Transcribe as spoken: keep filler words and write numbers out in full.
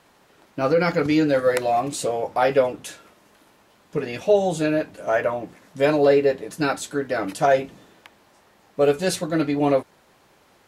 Now they're not going to be in there very long, so I don't put any holes in it. I don't ventilate it. It's not screwed down tight. But if this were going to be one of